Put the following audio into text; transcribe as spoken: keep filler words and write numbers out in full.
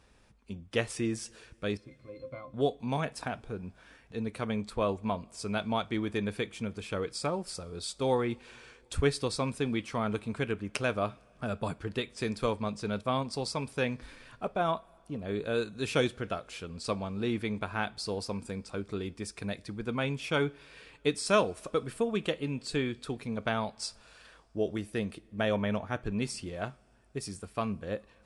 guesses basically about what might happen in the coming twelve months, and that might be within the fiction of the show itself, so a story twist or something. We try and look incredibly clever uh, by predicting twelve months in advance, or something about, you know, uh, the show's production, someone leaving perhaps, or something totally disconnected with the main show itself. But before we get into talking about what we think may or may not happen this year, this is the fun bit,